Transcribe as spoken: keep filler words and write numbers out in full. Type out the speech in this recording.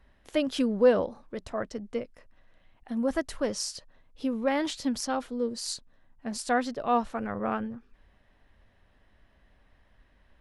"Think you will," retorted Dick, and with a twist he wrenched himself loose and started off on a run.